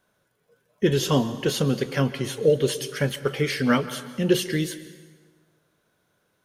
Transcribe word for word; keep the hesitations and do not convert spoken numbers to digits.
It is home to some of the county's oldest transportation routes, industries.